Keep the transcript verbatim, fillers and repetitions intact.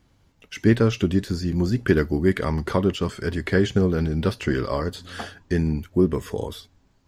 Später studierte sie Musikpädagogik am College of Educational and Industrial Arts in Wilberforce.